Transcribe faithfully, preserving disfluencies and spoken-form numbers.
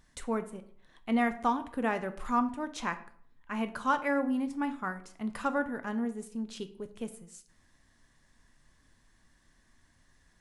towards it, and ere thought could either prompt or check, I had caught Arowhena to my heart and covered her unresisting cheek with kisses.